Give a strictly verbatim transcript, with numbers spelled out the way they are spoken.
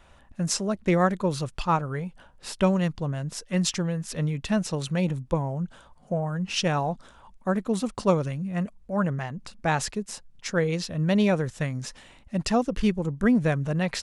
and select the articles of pottery, stone implements, instruments, and utensils made of bone, horn, shell, articles of clothing, and ornament, baskets, trays, and many other things, and tell the people to bring them the next